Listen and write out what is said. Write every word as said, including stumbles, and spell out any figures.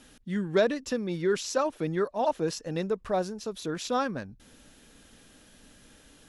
You read it to me yourself in your office and in the presence of Sir Simon.